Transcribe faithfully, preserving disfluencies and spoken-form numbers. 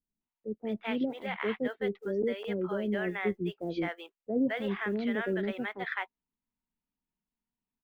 به به تکمیل تکمیل اهداف اهداف توسعه توسعه پایدار پایدار نزدیک نزدیک می‌شویم، می‌شویم، ولی ولی همچنان همچنان به به قیمت قیمت خط